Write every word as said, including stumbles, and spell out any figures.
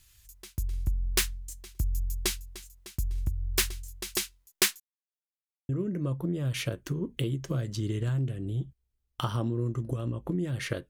Emirundi makumi ashatu ei twagiire London aha murundi gwa makumi ashatu